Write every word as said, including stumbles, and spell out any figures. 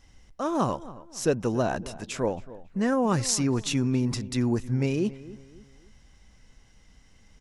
"Oh," said the lad to the troll, "now I see what you mean to do with me."